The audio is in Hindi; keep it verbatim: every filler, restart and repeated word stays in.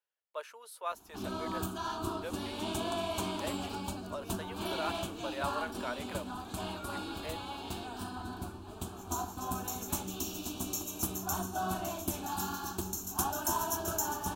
पशु स्वास्थ्य संगठन डब्ल्यू एच और संयुक्त राष्ट्र पर्यावरण कार्यक्रम